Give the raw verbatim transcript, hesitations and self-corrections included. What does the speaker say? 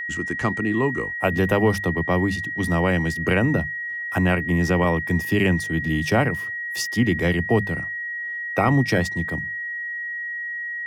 with the company logo. А для того, чтобы повысить узнаваемость бренда, она организовала конференцию для эйч ар-ов в стиле Гарри Поттера. Там участникам